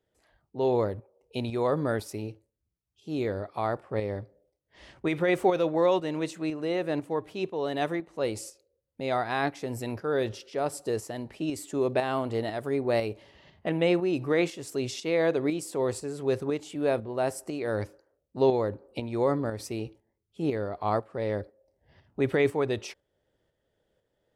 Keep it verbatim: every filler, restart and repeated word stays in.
Lord, in your mercy, hear our prayer. We pray for the world in which we live and for people in every place. May our actions encourage justice and peace to abound in every way, and may we graciously share the resources with which you have blessed the earth. Lord, in your mercy, hear our prayer. We pray for the church.